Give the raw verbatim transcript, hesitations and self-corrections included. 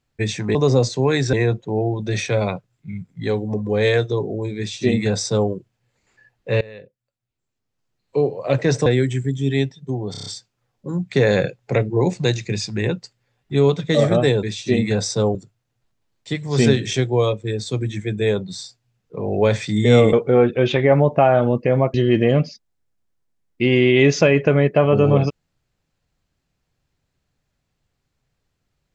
investimento das ações, ou deixar em, em alguma moeda, ou investir em Sim. ação. O- A questão aí eu dividiria entre duas. Um que é para growth, né, de crescimento, e outro que é Aham. dividendo, investir em Sim. ação. O que que você Sim. chegou a ver sobre dividendos? O Eu, F I? eu, eu cheguei a montar, eu montei uma de dividendos e isso aí também estava dando um Boa.